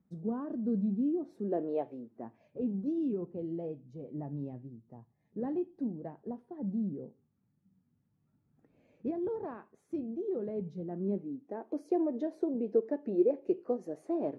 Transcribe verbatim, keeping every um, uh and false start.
sguardo di Dio sulla mia vita, è Dio che legge la mia vita, la lettura la fa Dio. E allora, se Dio legge la mia vita, possiamo già subito capire a che cosa serve